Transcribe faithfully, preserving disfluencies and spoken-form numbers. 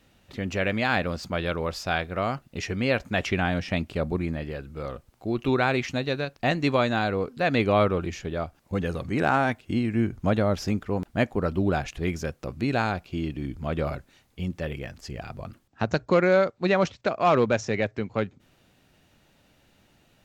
Jön Jeremy Irons Magyarországra, és hogy miért ne csináljon senki a buli negyedből kulturális negyedet, Andy Vajnáról, de még arról is, hogy, a, hogy ez a világhírű magyar szinkron mekkora dúlást végzett a világhírű magyar intelligenciában. Hát akkor ugye most itt arról beszélgettünk, hogy